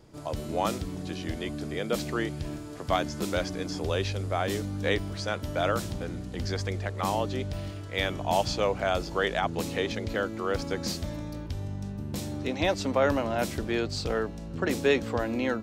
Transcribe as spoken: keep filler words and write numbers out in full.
of one, which is unique to the industry, provides the best insulation value, eight percent better than existing technology, and also has great application characteristics. The enhanced environmental attributes are pretty big for a near